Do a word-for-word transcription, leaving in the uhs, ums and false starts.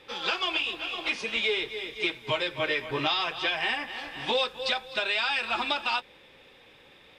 इसलिए कि बड़े बड़े गुनाह जो हैं वो जब दरियाए रहमत आते